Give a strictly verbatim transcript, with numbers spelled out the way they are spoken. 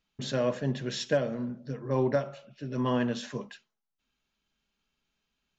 himself into a stone that rolled up to the miner's foot.